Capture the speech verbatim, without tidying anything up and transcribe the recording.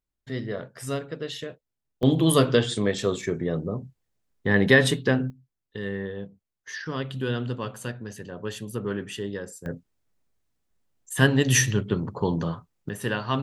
Veya kız arkadaşı onu da uzaklaştırmaya çalışıyor bir yandan. Yani gerçekten eee, şu anki dönemde baksak mesela başımıza böyle bir şey gelse sen ne düşünürdün bu konuda? Mesela